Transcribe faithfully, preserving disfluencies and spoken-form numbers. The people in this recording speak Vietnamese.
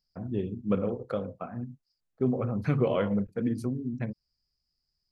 làm gì, mình đâu có cần phải cứ mỗi lần nó gọi mình phải đi xuống thang